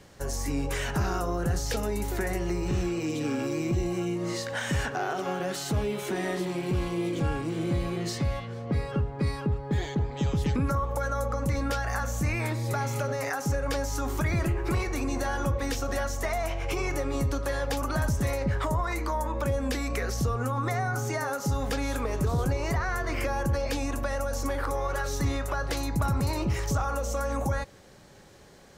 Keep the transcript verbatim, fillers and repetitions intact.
Así, ahora soy feliz, ahora soy feliz. No puedo continuar así, basta de hacerme sufrir. Mi dignidad lo pisoteaste y de mí tú te burlaste. Hoy comprendí que solo me hacía sufrir. Me dolerá dejar de ir, pero es mejor así, pa' ti, pa' mí. Solo soy un juego.